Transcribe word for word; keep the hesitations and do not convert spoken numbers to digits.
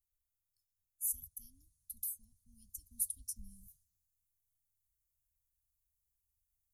Certaines, toutefois, ont été construites neuves.